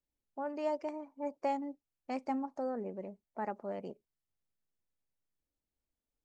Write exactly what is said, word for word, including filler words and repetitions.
Un día que estén, estemos todos libres para poder ir.